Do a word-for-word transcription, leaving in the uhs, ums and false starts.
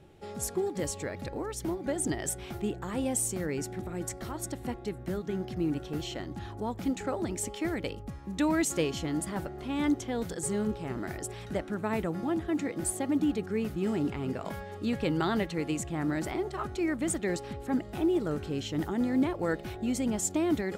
School district or small business, the I S Series provides cost-effective building communication while controlling security. Door stations have pan-tilt zoom cameras that provide a one hundred seventy degree viewing angle. You can monitor these cameras and talk to your visitors from any location on your network using a standard